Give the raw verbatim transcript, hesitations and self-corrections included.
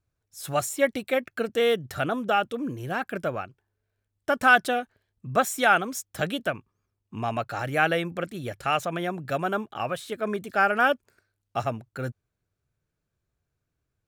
स्वस्य टिकेट् कृते धनं दातुं निराकृतवान्, तथा च बस्यानं स्थगितम्, मम कार्यालयं प्रति यथासमयं गमनम् आवश्यकम् इति कारणात् अहं क्रुद्धः।